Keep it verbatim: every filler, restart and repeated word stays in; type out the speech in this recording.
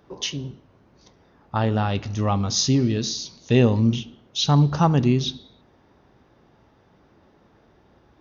watching. I like drama series, films, some comedies.